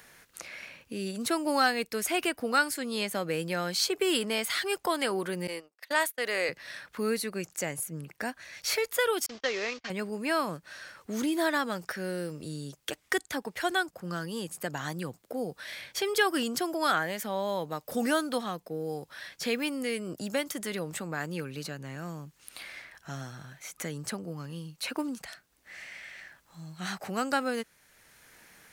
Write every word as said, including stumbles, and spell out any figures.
이 인천공항이 또 세계 공항 순위에서 매년 십 위 이내 상위권에 오르는 클래스를 보여주고 있지 않습니까? 실제로 진짜 여행 다녀보면 우리나라만큼 이 깨끗하고 편한 공항이 진짜 많이 없고, 심지어 그 인천공항 안에서 막 공연도 하고 재밌는 이벤트들이 엄청 많이 열리잖아요. 아, 진짜 인천공항이 최고입니다. 어, 아, 공항 가면